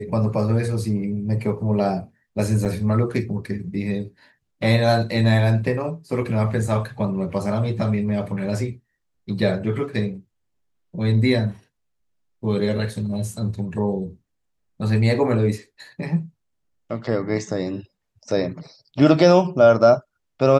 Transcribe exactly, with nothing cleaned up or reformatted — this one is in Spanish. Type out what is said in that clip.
Y cuando pasó eso, sí me quedó como la, la sensación maluca y como que dije, en, a- en adelante no, solo que no había pensado que cuando me pasara a mí también me iba a poner así. Y ya, yo creo que hoy en día podría reaccionar ante un robo. No sé, mi ego me lo dice. Ok, ok, está bien. Está bien. Yo creo que no, la verdad.